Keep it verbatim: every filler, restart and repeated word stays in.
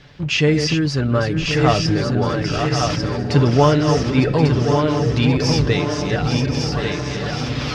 Chasers and my cosmic wanderers to the one, the only one, deep space.